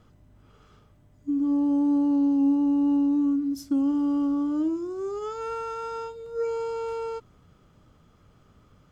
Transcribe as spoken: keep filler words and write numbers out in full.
Lonesome